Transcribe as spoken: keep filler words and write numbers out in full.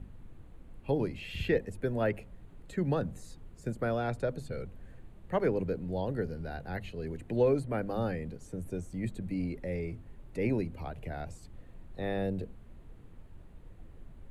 Holy shit, it's been like two months since my last episode. Probably a little bit longer than that, actually, which blows my mind since this used to be a daily podcast. And